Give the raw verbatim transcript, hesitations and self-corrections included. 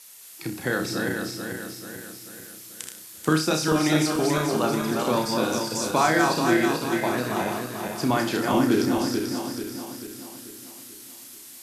Comparison. First Thessalonians four, eleven through twelve says, aspire to lead a quiet life, to mind your own business,